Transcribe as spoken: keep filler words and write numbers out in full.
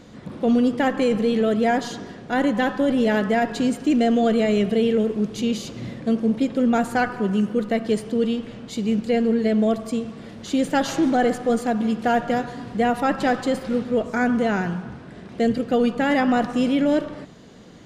Comunitatea evreilor Iași are datoria de a cinsti memoria evreilor uciși în cumplitul masacru din Curtea Chesturii și din trenurile morții și își asumă responsabilitatea de a face acest lucru an de an, pentru că uitarea martirilor